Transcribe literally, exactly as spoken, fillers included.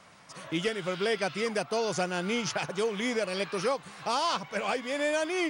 Y Jennifer Blake atiende a todos a Nanish, a John Líder en Electroshock. ¡Ah! Pero ahí viene Nanish.